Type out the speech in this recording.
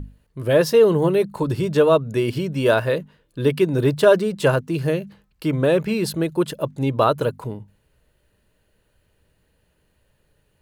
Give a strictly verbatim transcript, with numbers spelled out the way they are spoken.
वैसे उन्होंने खुद ही जवाब दे ही दिया है, लेकिन ऋचाजी चाहती हैं कि मैं भी इसमें कुछ अपनी बात रखूँ।